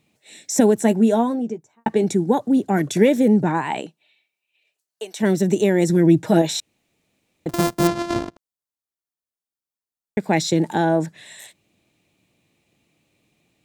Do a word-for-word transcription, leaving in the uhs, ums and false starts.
So it's like we all need to tap into what we are driven by in terms of the areas where we push. The question of